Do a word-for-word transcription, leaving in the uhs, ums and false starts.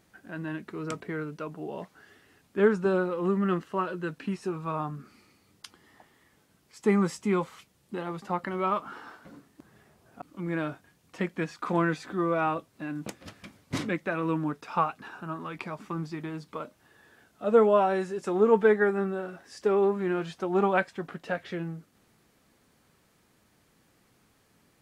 and then it goes up here to the double wall. There's the aluminum flat, the piece of um, stainless steel that I was talking about. I'm gonna take this corner screw out and make that a little more taut. I don't like how flimsy it is, but otherwise it's a little bigger than the stove, you know, just a little extra protection.